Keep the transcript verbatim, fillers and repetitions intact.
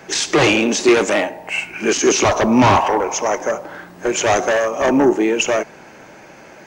explains the event. It's, it's like a model. It's like a, it's like a, a movie. It's like